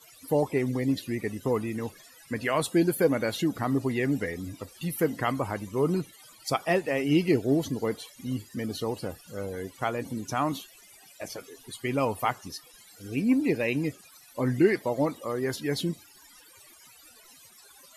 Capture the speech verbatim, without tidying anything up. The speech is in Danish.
four game winning streak er de på lige nu. Men de har også spillet fem af deres syv kampe på hjemmebanen, og de fem kampe har de vundet, så alt er ikke rosenrødt i Minnesota. Uh, Karl Anthony Towns altså, det spiller jo faktisk rimelig ringe og løber rundt, og jeg, jeg synes,